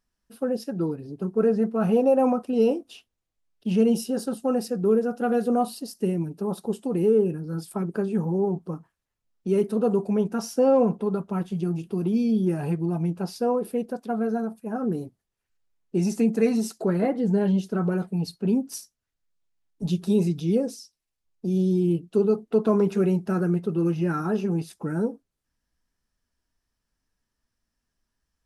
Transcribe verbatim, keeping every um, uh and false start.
fornecedores. Então, por exemplo, a Renner é uma cliente que gerencia seus fornecedores através do nosso sistema. Então, as costureiras, as fábricas de roupa, e aí toda a documentação, toda a parte de auditoria, regulamentação é feita através da ferramenta. Existem três squads, né? A gente trabalha com sprints de quinze dias e toda, totalmente orientada à metodologia ágil, Scrum.